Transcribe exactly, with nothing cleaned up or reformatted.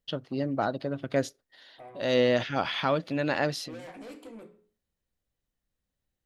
عشرة أيام بعد كده فكست. اه. آه، ح- حاولت إن أنا هي أرسم. يعني ايه كلمة